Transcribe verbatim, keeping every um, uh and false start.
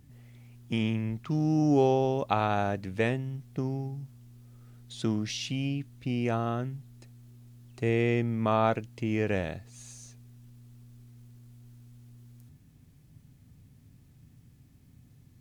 in tuo adventu suscipiant te martires.